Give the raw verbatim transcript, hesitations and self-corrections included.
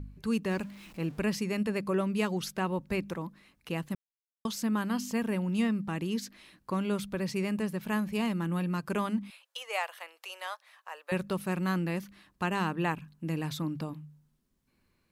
Twitter, el presidente de Colombia, Gustavo Petro, que hace dos semanas se reunió en París con los presidentes de Francia, Emmanuel Macron, y de Argentina, Alberto Fernández, para hablar del asunto.